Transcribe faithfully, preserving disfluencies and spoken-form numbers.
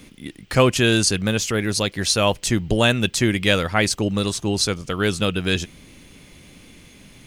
coaches, administrators like yourself to blend the two together, high school, middle school, so that there is no division?